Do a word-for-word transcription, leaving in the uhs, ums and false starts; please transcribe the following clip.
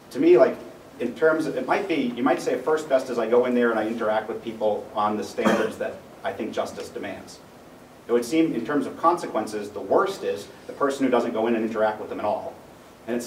to me, like, in terms of, it might be, you might say first best is I go in there and I interact with people on the standards that I think justice demands. It would seem, in terms of consequences, the worst is the person who doesn't go in and interact with them at all. And it